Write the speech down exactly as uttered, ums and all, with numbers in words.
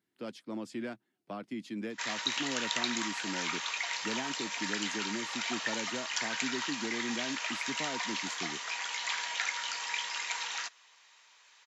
açıklamasıyla parti içinde tartışma yaratan bir isim oldu. Gelen tepkiler üzerine Fikri Karaca partideki görevinden istifa etmek istedi.